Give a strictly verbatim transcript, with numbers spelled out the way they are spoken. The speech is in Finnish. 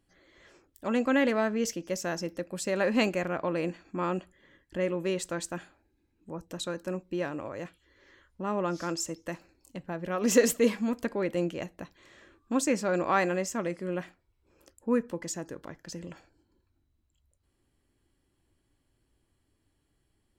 Olinko neljä vai viisi kesää sitten, kun siellä yhden kerran olin. Mä oon reilu viisitoista vuotta soittanut pianoa ja laulan kanssa sitten epävirallisesti, mutta kuitenkin, että musisoinut aina, niin se oli kyllä huippukesätyöpaikka silloin.